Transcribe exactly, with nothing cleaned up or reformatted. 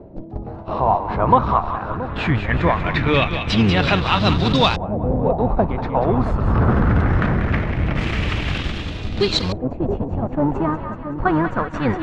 好什么好呀？去年撞了车，今年还麻烦不断，我都快给愁死了。为什么不去请教专家？欢迎走进